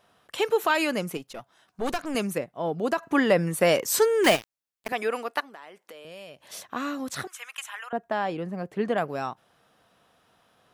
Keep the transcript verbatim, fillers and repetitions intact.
캠프파이어 냄새 있죠. 모닥 냄새, 어, 모닥불 냄새, 순내. 약간 이런 거 딱 날 때, 아, 참 재밌게 잘 놀았다 이런 생각 들더라고요.